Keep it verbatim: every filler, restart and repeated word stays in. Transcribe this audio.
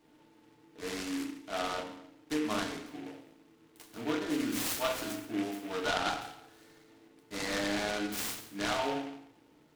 a uh, bit mining pool. And we're going to use Flex's pool for that. And now